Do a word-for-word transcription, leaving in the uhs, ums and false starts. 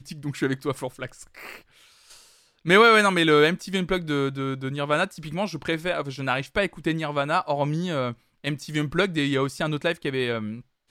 donc je suis avec toi, Florflax. Mais ouais, ouais, non, mais le M T V Unplugged de, de, de Nirvana, typiquement, je préfère, je n'arrive pas à écouter Nirvana, hormis euh, M T V Unplugged, et il y a aussi un autre live qui avait, euh,